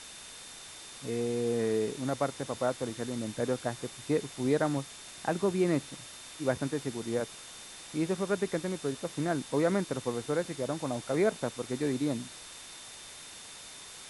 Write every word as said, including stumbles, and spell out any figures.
eh, una parte para poder actualizar el inventario cada vez que pusie- pudiéramos, algo bien hecho y bastante seguridad. Y ese fue prácticamente mi proyecto final. Obviamente los profesores se quedaron con la boca abierta porque ellos dirían,